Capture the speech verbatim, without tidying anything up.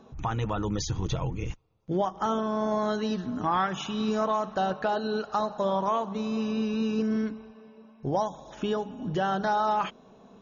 पाने वालों में से हो जाओगे। वअंज़िर आशीरतकल अक़रबीन वख़्फ़िज़ जनाह